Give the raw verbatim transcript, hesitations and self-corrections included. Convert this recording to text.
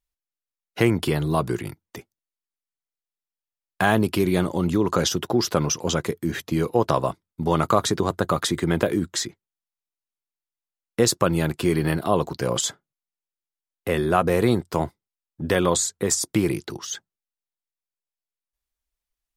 Henkien labyrintti. Äänikirjan on julkaissut kustannusosakeyhtiö Otava vuonna kaksituhattakaksikymmentäyksi. Espanjankielinen alkuteos El laberinto de los espíritus.